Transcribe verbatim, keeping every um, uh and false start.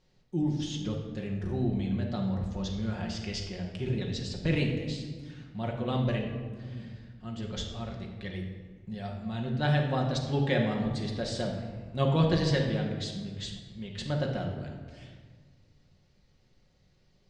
Ulfsdotterin ruumiin metamorfoosi myöhäiskeskiajan kirjallisessa perinteessä. Marko Lambertin ansiokas artikkeli. Ja mä nyt lähden vaan tästä lukemaan, mutta siis tässä, no kohta se selviää, miksi, miksi, miksi mä tätä luen.